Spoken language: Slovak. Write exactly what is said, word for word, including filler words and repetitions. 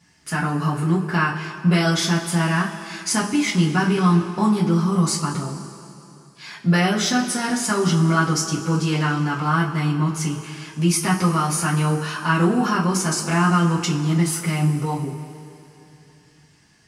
Carovho vnuka Belšacara sa pyšný Babylon onedlho rozpadol. Belšacar sa už v mladosti podielal na vládnej moci, vystatoval sa ňou a rúhavo sa správal voči nebeskému Bohu.